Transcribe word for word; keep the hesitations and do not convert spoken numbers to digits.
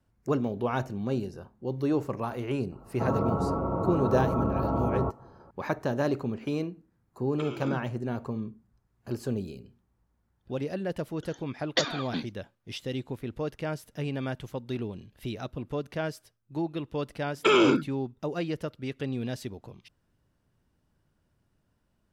والموضوعات المميزة والضيوف الرائعين في هذا الموسم. كونوا دائما على الموعد، وحتى ذلكم الحين كونوا كما عهدناكم ألسنيين. ولئلا تفوتكم حلقة واحدة اشتركوا في البودكاست أينما تفضلون، في أبل بودكاست، جوجل بودكاست، يوتيوب أو أي تطبيق يناسبكم.